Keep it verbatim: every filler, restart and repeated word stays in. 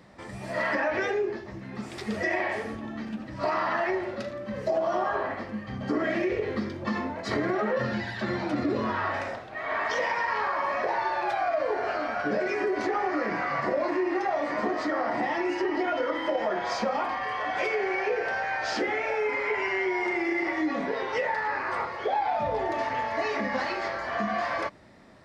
Seven, six, five, four, three, two, one. Yeah! Ladies and gentlemen, boys and girls, put your hands together for Chuck E. Cheese! Yeah! Woo! Hey, everybody.